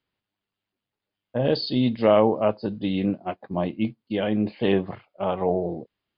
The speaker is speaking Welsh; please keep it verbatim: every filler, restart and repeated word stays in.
Es i draw at y dyn ac mae ugain llyfr ar ôl.